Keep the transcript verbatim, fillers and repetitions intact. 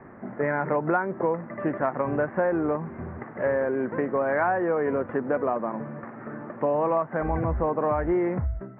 Tiene arroz blanco, chicharrón de cerdo, el pico de gallo y los chips de plátano. Todo lo hacemos nosotros aquí.